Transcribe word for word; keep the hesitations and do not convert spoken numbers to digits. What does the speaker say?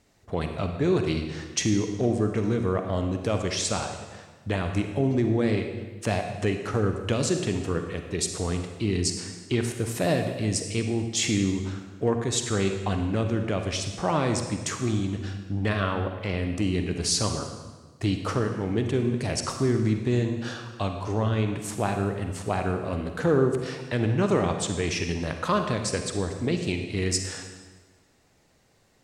point ability to over-deliver on the dovish side. Now, the only way that the curve doesn't invert at this point is if the Fed is able to orchestrate another dovish surprise between now and the end of the summer. The current momentum has clearly been a grind flatter and flatter on the curve. And another observation in that context that's worth making is